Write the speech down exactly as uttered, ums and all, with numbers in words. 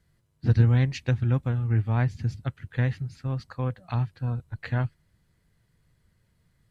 The deranged developer revised his application source code after a careful